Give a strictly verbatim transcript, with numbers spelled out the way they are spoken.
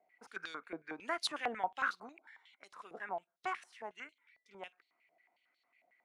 que de, que de naturellement, par goût, être vraiment persuadé qu'il n'y a